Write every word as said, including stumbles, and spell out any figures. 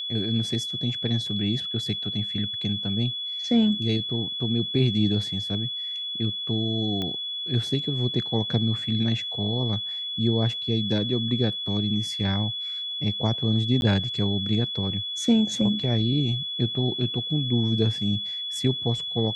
Eu, eu não sei se tu tem experiência sobre isso, porque eu sei que tu tem filho pequeno também. Sim. E aí eu tô, tô meio perdido, assim, sabe? Eu tô. Eu sei que eu vou ter que colocar meu filho na escola, e eu acho que a idade obrigatória inicial é quatro anos de idade, que é o obrigatório. Sim, Só sim. que aí eu tô, eu tô com dúvida, assim, se eu posso colocar